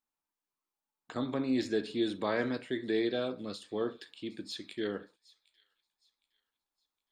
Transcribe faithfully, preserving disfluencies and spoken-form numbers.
Companies that use biometric data must work to keep it secure.